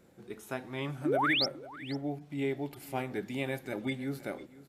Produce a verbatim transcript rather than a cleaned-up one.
the exact name on the video, but you will be able to find the D N S that we use that